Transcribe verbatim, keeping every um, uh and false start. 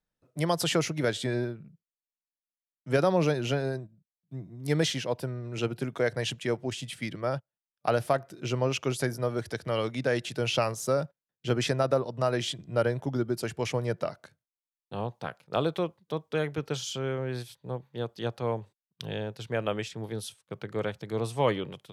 nie ma co się oszukiwać. Wiadomo, że, że nie myślisz o tym, żeby tylko jak najszybciej opuścić firmę, ale fakt, że możesz korzystać z nowych technologii, daje ci tę szansę, żeby się nadal odnaleźć na rynku, gdyby coś poszło nie tak. No tak, ale to, to, to jakby też, no, ja, ja to też miałem na myśli, mówiąc w kategoriach tego rozwoju. No to